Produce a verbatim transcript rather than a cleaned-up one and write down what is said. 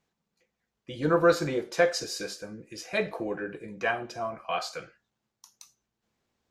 The University of Texas System is headquartered in downtown Austin.